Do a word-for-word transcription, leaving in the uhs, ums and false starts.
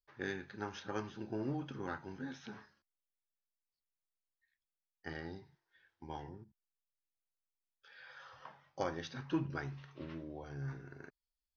Que, que não estávamos um com o outro à conversa. É, bom. Olha, está tudo bem. O, ah,